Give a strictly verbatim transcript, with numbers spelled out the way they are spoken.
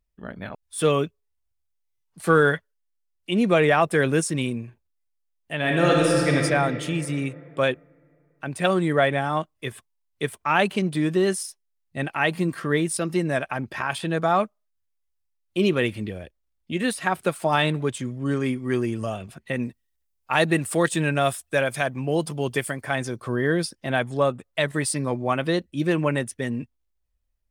right now. So for anybody out there listening, and I know this is going to sound cheesy, but I'm telling you right now, if, if I can do this and I can create something that I'm passionate about, anybody can do it. You just have to find what you really, really love. And I've been fortunate enough that I've had multiple different kinds of careers and I've loved every single one of it, even when it's been